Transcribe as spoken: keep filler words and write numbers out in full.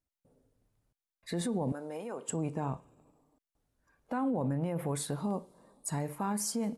只是我们没有注意到。当我们念佛时候，才发现